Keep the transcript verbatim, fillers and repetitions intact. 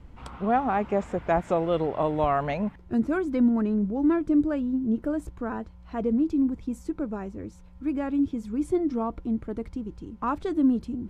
Well, I guess that that's a little alarming. On Thursday morning, Walmart employee Nicholas Pratt had a meeting with his supervisors regarding his recent drop in productivity. After the meeting,